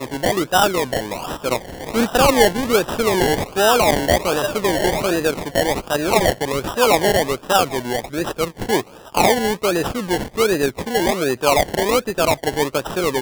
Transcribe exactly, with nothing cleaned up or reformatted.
Livello Italia e dall'estero. Il premio Video e Cinema in Scuola è un riconosciuto in questa universitaria spagnola per il suo lavoro ad eccelso di Advistor Q. Ha unito le suggestioni del cinema mito alla frenetica rappresentazione del